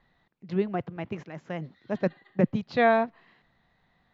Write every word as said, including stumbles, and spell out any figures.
during mathematics lesson because the the teacher